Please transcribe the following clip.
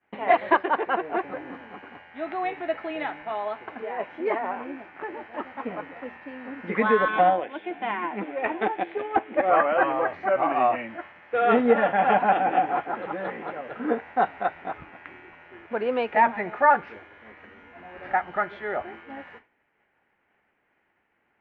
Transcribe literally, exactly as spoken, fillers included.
You'll go in for the cleanup, Paula. Yeah. Yeah. You can do the polish. Look at that. Yeah. I'm not sure. Well, well, you look seventy again. Yeah. There you go. What do you make? Captain Crunch. Captain Crunch cereal.